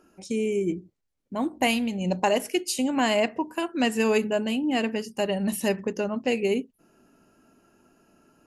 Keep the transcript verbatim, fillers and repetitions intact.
Que não tem, menina. Parece que tinha uma época, mas eu ainda nem era vegetariana nessa época, então eu não peguei.